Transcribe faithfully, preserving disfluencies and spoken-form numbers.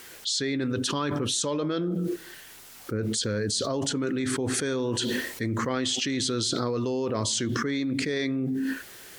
seen in the type of Solomon, but uh, it's ultimately fulfilled in Christ Jesus our Lord, our supreme King,